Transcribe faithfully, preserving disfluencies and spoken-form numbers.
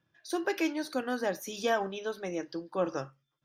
Son pequeños conos de arcilla unidos mediante un cordón.